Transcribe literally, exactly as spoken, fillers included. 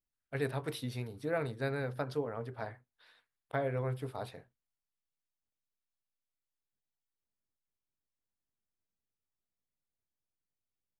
而且他不提醒你，就让你在那犯错，然后就拍，拍了之后就罚钱。